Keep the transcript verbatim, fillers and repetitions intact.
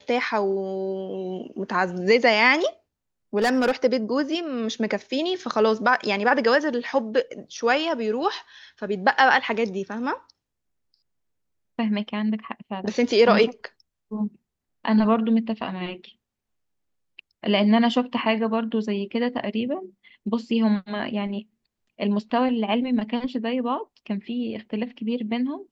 مرتاحة ومتعززة يعني. ولما رحت بيت جوزي مش مكفيني، فخلاص بقى يعني بعد جواز الحب شوية بيروح، فبيتبقى بقى الحاجات دي، فاهمة؟ فاهمك، عندك حق فعلا. بس انتي ايه انا رأيك؟ برضو انا برضو متفقة معاكي، لان انا شفت حاجة برضو زي كده تقريبا. بصي، هم يعني المستوى العلمي ما كانش زي بعض، كان في اختلاف كبير بينهم.